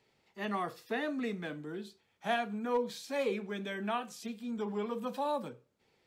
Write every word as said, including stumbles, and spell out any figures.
And our family members have no say when they're not seeking the will of the Father.